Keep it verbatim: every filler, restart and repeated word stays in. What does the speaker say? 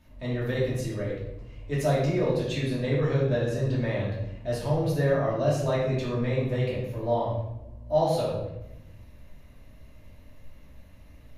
and your vacancy rate. It's ideal to choose a neighborhood that is in demand, as homes there are less likely to remain vacant for long. Also,